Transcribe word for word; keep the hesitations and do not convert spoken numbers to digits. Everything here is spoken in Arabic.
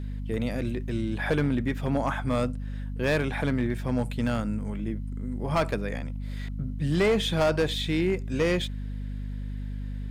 يعني الحلم اللي بيفهمه أحمد غير الحلم اللي بيفهمه كنان واللي وهكذا. يعني ليش هذا الشيء؟ ليش